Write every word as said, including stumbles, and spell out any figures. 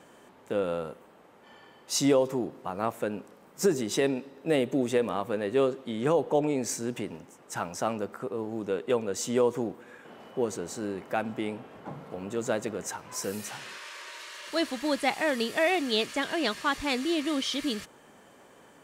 的 C O 二 把它分，自己先内部先把它分类，就以后供应食品厂商的客户的用的 C O 二 或者是干冰，我们就在这个厂生产。卫福部在二零二二年将二氧化碳列入食品